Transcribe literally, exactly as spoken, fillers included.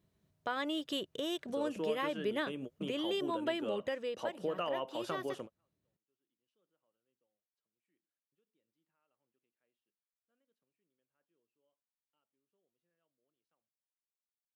पानी की एक बूंद गिराए बिना दिल्ली मुंबई मोटरवे पर यात्रा की जा सकती है।